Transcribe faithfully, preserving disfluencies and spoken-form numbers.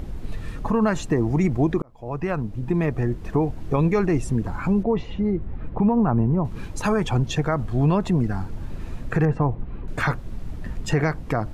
코로나 시대 우리 모두가 거대한 믿음의 벨트로 연결되어 있습니다. 한 곳이 구멍나면요, 사회 전체가 무너집니다. 그래서 각 제각각